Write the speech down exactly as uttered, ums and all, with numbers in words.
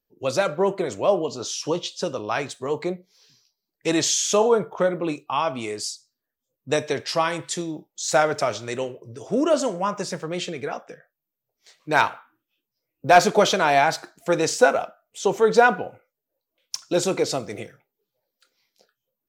Was that broken as well? Was the switch to the lights broken? It is so incredibly obvious that they're trying to sabotage and they don't. Who doesn't want this information to get out there? Now, that's a question I ask for this setup. So for example, let's look at something here.